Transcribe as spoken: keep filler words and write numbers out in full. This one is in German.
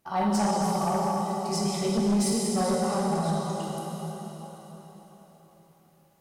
Einsame Frau, die sich regelmäßig neue Partner sucht.